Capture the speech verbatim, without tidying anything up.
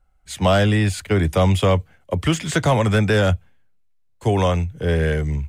smiley, skriv det thumbs up, og pludselig så kommer der den der kolon, øh,